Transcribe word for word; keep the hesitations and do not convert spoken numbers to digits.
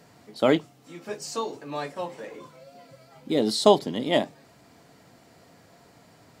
Sorry? You put salt in my coffee? Yeah, there's salt in it, yeah.